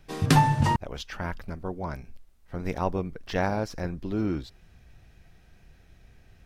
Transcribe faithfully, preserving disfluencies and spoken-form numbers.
That was track number one from the album Jazz and Blues.